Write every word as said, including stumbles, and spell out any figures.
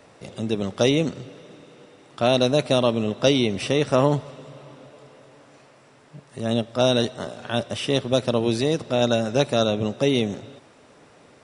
عند ابن القيم قال ذكر ابن القيم شيخه، يعني قال الشيخ بكر أبو زيد قال ذكر ابن القيم